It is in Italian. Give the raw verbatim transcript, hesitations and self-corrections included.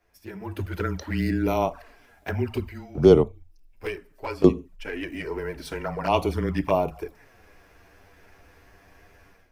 Sì, è molto più tranquilla, è molto più... Vero? Poi quasi, cioè io, io ovviamente sono innamorato, sono di parte,